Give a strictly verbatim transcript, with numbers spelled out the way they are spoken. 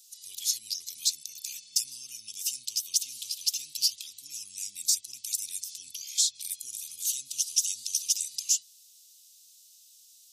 Protegemos lo que más importa. Llama ahora al novecientos doscientos doscientos o calcula online en securitas direct punto es. Recuerda novecientos doscientos doscientos.